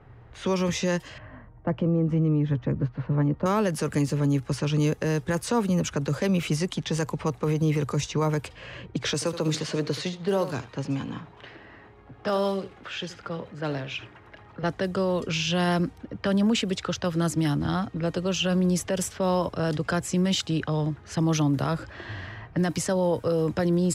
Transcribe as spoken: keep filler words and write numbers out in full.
Złożą się takie między innymi rzeczy jak dostosowanie toalet, zorganizowanie i wyposażenie pracowni, na przykład do chemii, fizyki, czy zakup odpowiedniej wielkości ławek i krzeseł. To myślę sobie dosyć droga ta zmiana. To wszystko zależy. Dlatego, że to nie musi być kosztowna zmiana, dlatego, że Ministerstwo Edukacji myśli o samorządach. Napisało, pani minister